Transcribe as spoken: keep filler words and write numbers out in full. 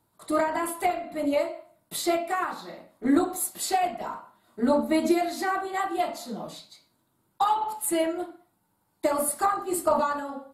która następnie przekaże lub sprzeda lub wydzierżawi na wieczność obcym tę skonfiskowaną